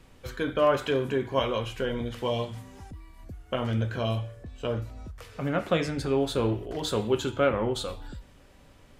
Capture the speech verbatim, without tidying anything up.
It's good that I still do quite a lot of streaming as well. I'm in the car, so. I mean, that plays into the also, also, which is better also.